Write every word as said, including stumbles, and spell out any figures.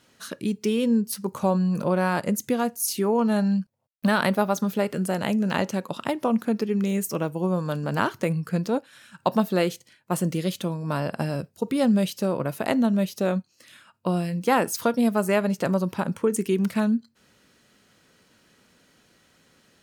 Ideen zu bekommen oder Inspirationen, ja, einfach was man vielleicht in seinen eigenen Alltag auch einbauen könnte demnächst oder worüber man mal nachdenken könnte, ob man vielleicht was in die Richtung mal äh, probieren möchte oder verändern möchte. Und ja, es freut mich einfach sehr, wenn ich da immer so ein paar Impulse geben kann.